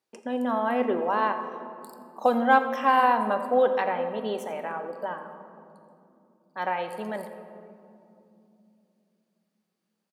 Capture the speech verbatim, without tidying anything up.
น้อยๆหรือว่าคนรอบข้างมาพูดอะไรไม่ดีใส่เราหรือเปล่าอะไรที่มัน